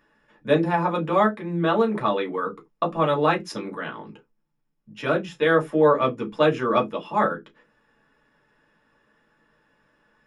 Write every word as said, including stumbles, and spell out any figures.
than to have a dark and melancholy work upon a lightsome ground. Judge therefore of the pleasure of the heart,